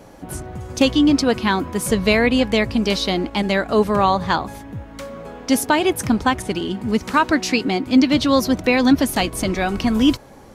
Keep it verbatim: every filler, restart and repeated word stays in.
taking into account the severity of their condition and their overall health. Despite its complexity, with proper treatment, individuals with Behr lymphocyte syndrome can lead